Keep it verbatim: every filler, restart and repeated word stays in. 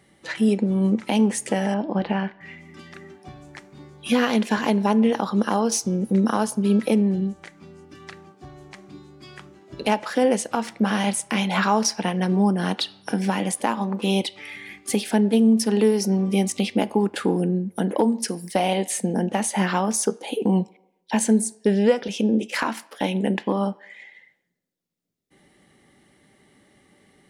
Trieben, Ängste oder ja, einfach ein Wandel auch im Außen, im Außen wie im Innen. Der April ist oftmals ein herausfordernder Monat, weil es darum geht, sich von Dingen zu lösen, die uns nicht mehr gut tun und umzuwälzen und das herauszupicken, was uns wirklich in die Kraft bringt und wo